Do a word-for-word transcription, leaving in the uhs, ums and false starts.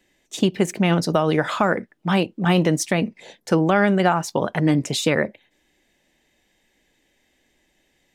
keep his commandments with all your heart, might, mind, and strength, to learn the gospel and then to share it.